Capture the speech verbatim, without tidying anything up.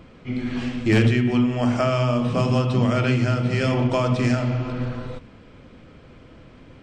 يجب المحافظة عليها في أوقاتها